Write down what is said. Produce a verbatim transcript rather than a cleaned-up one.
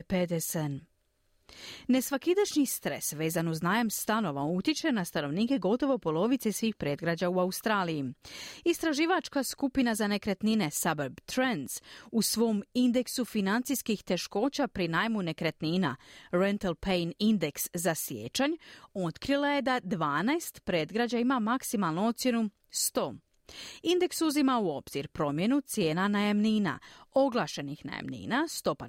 Pedersen. Nesvakidašnji stres vezan uz najam stanova utječe na stanovnike gotovo polovice svih predgrađa u Australiji. Istraživačka skupina za nekretnine Suburb Trends u svom indeksu financijskih teškoća pri najmu nekretnina Rental Pain Index za siječanj otkrila je da dvanaest predgrađa ima maksimalnu ocjenu sto. Indeks uzima u obzir promjenu cijena najamnina, oglašenih najamnina, stopa